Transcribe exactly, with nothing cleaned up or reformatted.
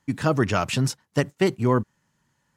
coverage options that fit your